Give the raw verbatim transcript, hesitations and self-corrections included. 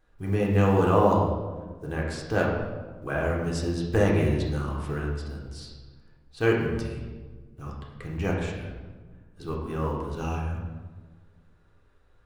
We may know it all, the next step, where Missus Begg is now, for instance. Certainty, not conjecture, is what we all desire.